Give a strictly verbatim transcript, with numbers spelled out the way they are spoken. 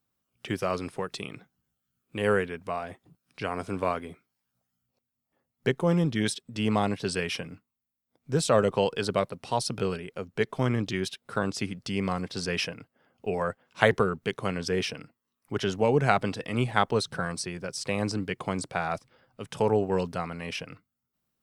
two thousand fourteen. Narrated by Jonathan Vaghi. Bitcoin-induced demonetization. This article is about the possibility of Bitcoin-induced currency demonetization, or hyper-Bitcoinization, which is what would happen to any hapless currency that stands in Bitcoin's path of total world domination.